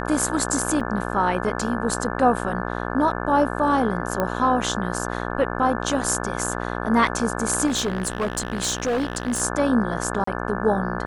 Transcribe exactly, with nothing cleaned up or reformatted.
This was to signify that he was to govern not by violence or harshness, but by justice, and that his decisions were to be straight and stainless like the wand.